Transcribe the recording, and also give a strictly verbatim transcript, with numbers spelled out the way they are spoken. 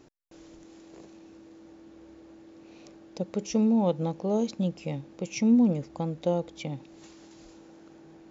так почему одноклассники почему не вконтакте